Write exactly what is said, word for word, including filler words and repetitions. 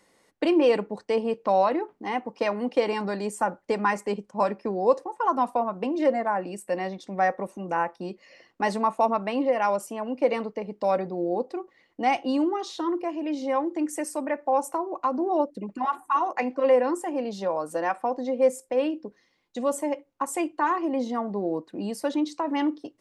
Primeiro, por território, né, porque é um querendo ali sabe, ter mais território que o outro. Vamos falar de uma forma bem generalista, né, a gente não vai aprofundar aqui, mas de uma forma bem geral, assim, é um querendo o território do outro, né, e um achando que a religião tem que ser sobreposta ao, à do outro. Então, a, fal- a intolerância religiosa, né, a falta de respeito de você aceitar a religião do outro. E isso a gente está vendo que